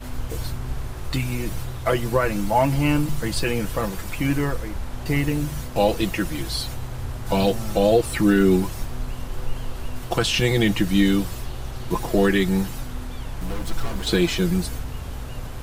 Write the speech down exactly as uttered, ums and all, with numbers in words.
Do you are you writing longhand? Are you sitting in front of a computer? Are you dictating? All interviews, all uh, all through questioning and interview, recording, loads of conversations.